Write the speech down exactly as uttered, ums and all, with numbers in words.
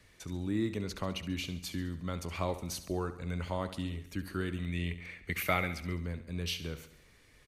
to the league and his contribution to mental health in sport and in hockey through creating the McFadden's Movement initiative.